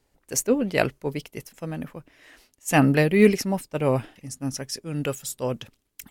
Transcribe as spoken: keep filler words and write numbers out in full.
jättestor hjälp och viktigt för människor. Sen blev det ju liksom ofta då finns någon slags underförstådd